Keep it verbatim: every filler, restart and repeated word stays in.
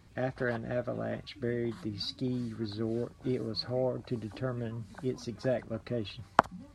After an avalanche buried the ski resort, it was hard to determine its exact location.